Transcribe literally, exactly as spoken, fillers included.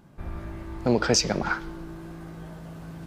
那么客气干嘛？